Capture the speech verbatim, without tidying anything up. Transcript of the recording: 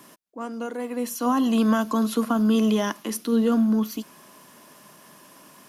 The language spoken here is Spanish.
Cuando regresó a Lima con su familia, estudió música.